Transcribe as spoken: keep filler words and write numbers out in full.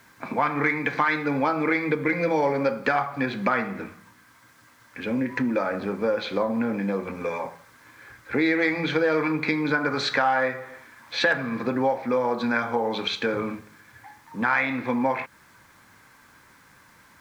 One ring to find them, one ring to bring them all, and the darkness bind them. It is only two lines of a verse long known in elven lore. Three rings for the elven kings under the sky, seven for the dwarf lords in their halls of stone, nine for mortal